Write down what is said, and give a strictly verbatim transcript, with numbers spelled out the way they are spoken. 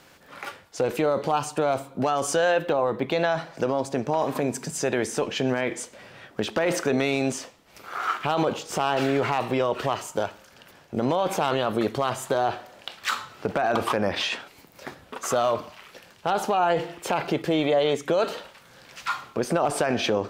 So if you're a plasterer well served or a beginner, the most important thing to consider is suction rates, which basically means how much time you have with your plaster. And the more time you have with your plaster, the better the finish. So that's why tacky P V A is good, but it's not essential.